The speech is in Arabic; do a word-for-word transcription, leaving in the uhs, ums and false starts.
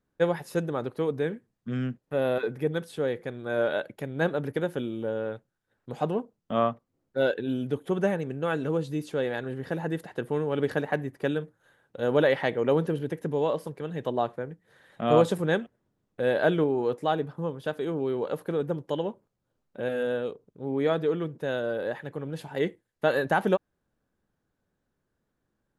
جاب واحد شد مع دكتور قدامي، امم. فاتجنبت شويه. كان آه، كان نام قبل كده في المحاضره. اه. آه، الدكتور ده يعني من النوع اللي هو شديد شويه، يعني مش بيخلي حد يفتح تليفونه ولا بيخلي حد يتكلم آه، ولا اي حاجه، ولو انت مش بتكتب وراه اصلا كمان هيطلعك، فاهمني؟ فهو اه. شافه نام، آه، قال له اطلع لي بابا مش عارف ايه، ويوقفه كده قدام الطلبه، آه، ويقعد يقول له انت، احنا كنا بنشرح ايه، فانت عارف اللي هو